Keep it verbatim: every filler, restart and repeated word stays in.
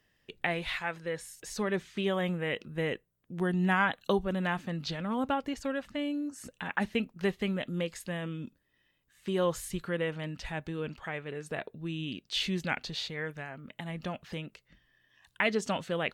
I have this sort of feeling that that we're not open enough in general about these sort of things. I think the thing that makes them feel secretive and taboo and private is that we choose not to share them. And I don't think, I just don't feel like